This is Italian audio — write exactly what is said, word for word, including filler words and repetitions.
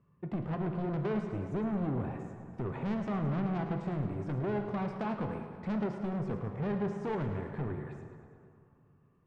fifty public universities in the U S Through hands-on learning opportunities and world-class faculty, Temple students are prepared to soar in their careers.